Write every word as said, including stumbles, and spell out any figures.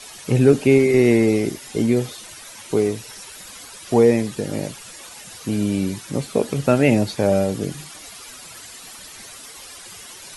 es lo que ellos pues pueden tener y nosotros también, o sea, de-